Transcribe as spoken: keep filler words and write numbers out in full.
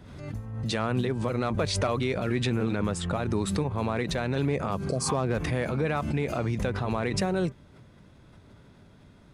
जान ले वरना पछताओगे ओरिजिनल। नमस्कार दोस्तों, हमारे चैनल में आपका स्वागत है। अगर आपने अभी तक हमारे चैनल